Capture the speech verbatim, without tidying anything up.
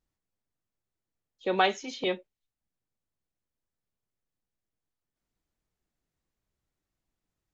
Que eu mais assistia.